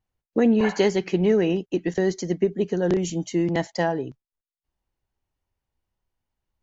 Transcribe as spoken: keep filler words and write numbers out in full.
When used as a "kinui", it refers to the biblical allusion to Naphtali.